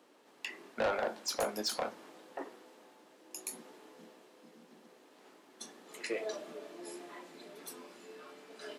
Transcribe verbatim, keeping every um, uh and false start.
No, no, this one, this one. Okay.